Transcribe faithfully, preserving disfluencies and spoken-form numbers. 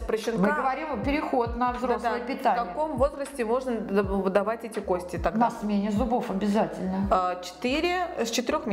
про щенка. Мы говорим переход на взрослое да, да. питание. В каком возрасте можно давать эти кости тогда? На смене зубов обязательно. четыре, с четырёх